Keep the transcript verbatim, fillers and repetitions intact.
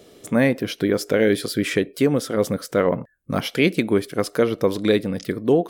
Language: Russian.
Знаете, что я стараюсь освещать темы с разных сторон. Наш третий гость расскажет о взгляде на техдолг